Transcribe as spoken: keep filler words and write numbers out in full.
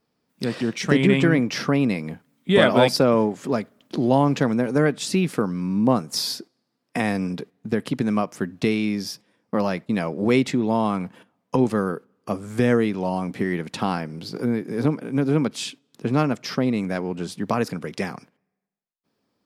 Like you're training. They do during training. Yeah. But, but also like, like long term, when they're, they're at sea for months and they're keeping them up for days or like, you know, way too long over a very long period of times. There's no, there's no much, there's not enough training that will just, your body's going to break down.